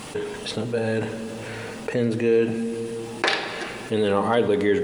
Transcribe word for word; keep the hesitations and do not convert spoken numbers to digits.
It's not bad. Pin's good. And then our idler gears